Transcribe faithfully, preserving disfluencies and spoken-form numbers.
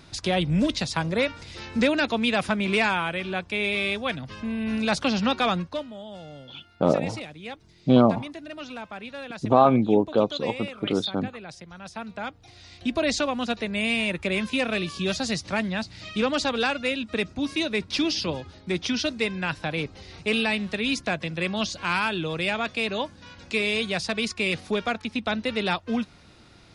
Es que hay mucha sangre de una comida familiar en la que, bueno, mmm, las cosas no acaban como se desearía. Ja. También tendremos la parida de la semana y un poquito de resaca de la Semana Santa. Y por eso vamos a tener creencias religiosas extrañas y vamos a hablar del prepucio de Chuso, de Chuso de Nazaret. En la entrevista tendremos a Lorea Vaquero, que ya sabéis que fue participante de la última